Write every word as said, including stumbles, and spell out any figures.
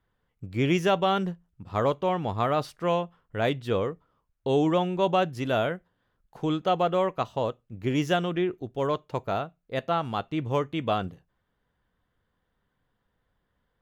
গিৰিজা বান্ধ ভাৰতৰ মহাৰাষ্ট্ৰ ৰাজ্যৰ ঔৰংগবাদ জিলাৰ খুলতাবাদৰ কাষত গিৰিজা নদীৰ ওপৰত থকা এটা মাটি ভৰ্তি বান্ধ।